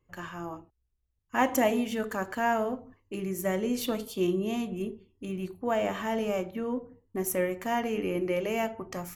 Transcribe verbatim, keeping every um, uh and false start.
kahawa. Hata hivyo, kakao ilizalishwa kienyeji ilikuwa ya hali ya juu na serikali iliendelea kutafuta